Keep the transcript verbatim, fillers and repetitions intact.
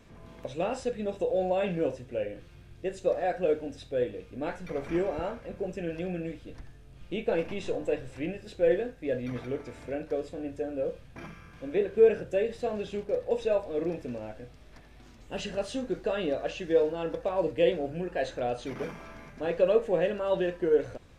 Als laatste heb je nog de online multiplayer. Dit is wel erg leuk om te spelen. Je maakt een profiel aan en komt in een nieuw menuutje. Hier kan je kiezen om tegen vrienden te spelen, via die mislukte friendcodes van Nintendo. Een willekeurige tegenstander zoeken of zelf een room te maken. Als je gaat zoeken kan je, als je wil, naar een bepaalde game of moeilijkheidsgraad zoeken. Maar je kan ook voor helemaal willekeurig gaan.